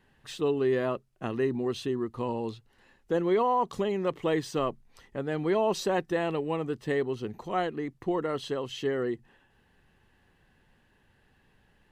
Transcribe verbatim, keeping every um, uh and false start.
slowly out. Ali Morsi recalls. Then we all cleaned the place up, and then we all sat down at one of the tables and quietly poured ourselves sherry.